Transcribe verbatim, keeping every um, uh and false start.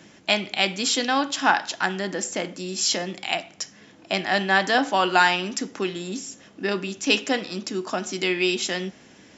an additional charge under the Sedition Act, and another for lying to police will be taken into consideration.